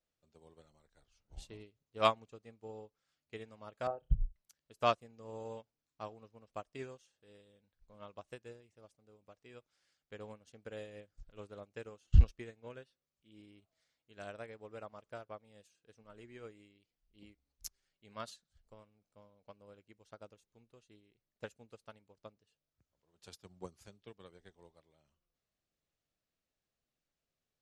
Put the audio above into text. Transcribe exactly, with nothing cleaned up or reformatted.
de volver a marcar, supongo. Sí, llevaba mucho tiempo queriendo marcar. Estaba haciendo algunos buenos partidos. Eh, con Albacete hice bastante buen partido. Pero bueno, siempre los delanteros nos piden goles. Y, y la verdad que volver a marcar para mí es, es un alivio. Y, y, y más con, con cuando el equipo saca tres puntos y tres puntos tan importantes. Aprovechaste un buen centro, pero había que colocarla.